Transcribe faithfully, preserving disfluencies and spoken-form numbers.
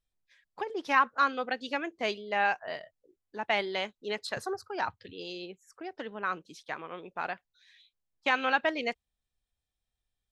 Quelli che ha hanno praticamente il ehm, la pelle in ecce sono scoiattoli, scoiattoli volanti si chiamano, mi pare, che hanno la pelle in e